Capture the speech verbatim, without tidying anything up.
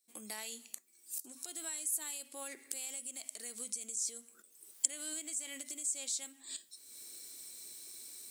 ഉണ്ടായി. മുപ്പത് വയസ്സായപ്പോൾ പേലഗിന് റവു ജനിച്ചു. റവുവിന്റെ ജനനത്തിന് ശേഷം